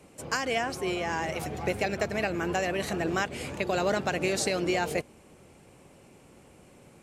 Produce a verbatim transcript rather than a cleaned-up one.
Áreas, y a, especialmente también a la Hermandad de la Virgen del Mar, que colaboran para que hoy sea un día festivo.